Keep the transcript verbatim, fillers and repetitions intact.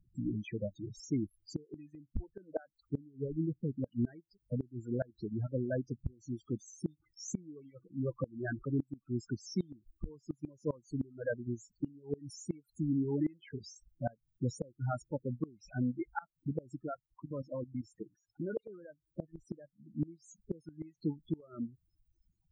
to ensure that you're safe. So it is important that when you're riding the cycle at night, and it is lighted, you have a lighted person who could see, see when you're, you're coming and coming people who could see you. Persons must also remember that it is in your own safety, in your own interest, that the cycle has proper brakes, and the app, the bicycle app covers all these things. Another area that, that we see that these persons need to, to um,